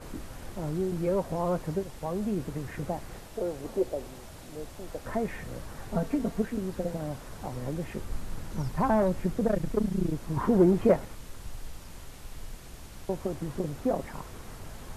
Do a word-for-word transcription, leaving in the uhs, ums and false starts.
啊，因为炎黄是这个黄帝的这个时代，作为武帝本纪的开始，啊，这个不是一个偶然的事，啊，他是不但是根据古书文献，包括去做的调查。